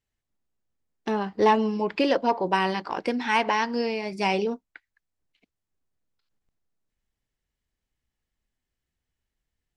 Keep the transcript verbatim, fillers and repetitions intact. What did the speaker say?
À, làm một cái lớp học của bạn là có thêm hai ba người à, dạy luôn.